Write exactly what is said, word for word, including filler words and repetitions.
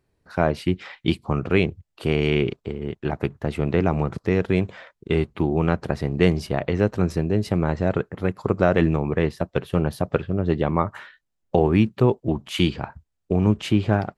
Hashi y con Rin, que eh, la afectación de la muerte de Rin eh, tuvo una trascendencia. Esa trascendencia me hace re- recordar el nombre de esta persona. Esta persona se llama Obito Uchiha. Un Uchiha